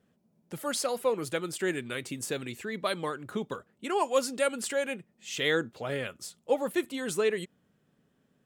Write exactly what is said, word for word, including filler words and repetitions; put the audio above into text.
The first cell phone was demonstrated in nineteen seventy-three by Martin Cooper. You know what wasn't demonstrated? Shared plans. Over fifty years later, you